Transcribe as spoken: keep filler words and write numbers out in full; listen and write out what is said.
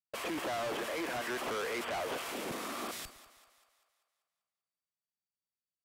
two thousand eight hundred for eight thousand.